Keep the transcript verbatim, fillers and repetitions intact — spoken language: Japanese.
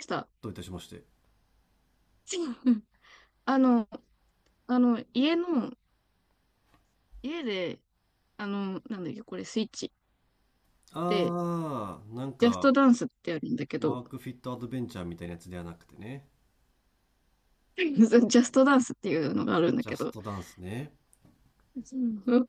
来た。どういたしまして。うんあの、あの、家の、家で、あの、なんだっけ、これスイッチで、あー、なんジャストか、ダンスってあるんだけど、ワークフィットアドベンチャーみたいなやつではなくてね。ジャストダンスっていうのがあるんだけど、ジャストダンスね。うん